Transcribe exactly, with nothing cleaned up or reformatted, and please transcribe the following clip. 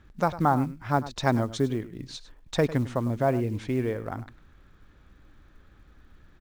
That man had ten auxiliaries, taken from a very inferior rank.